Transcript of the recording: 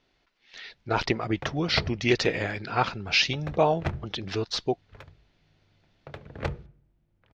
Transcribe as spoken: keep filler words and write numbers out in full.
Nach dem Abitur studierte er in Aachen Maschinenbau und in Würzburg